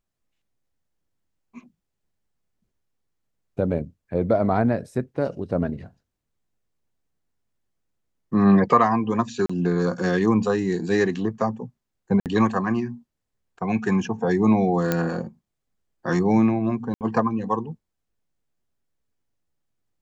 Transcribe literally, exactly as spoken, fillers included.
تمام، هيبقى معانا ستة وثمانية. أمم، يا ترى عنده نفس العيون زي زي رجليه بتاعته؟ كان رجلينه ثمانية، فممكن نشوف عيونه. آه، عيونه ممكن نقول ثمانية برضو.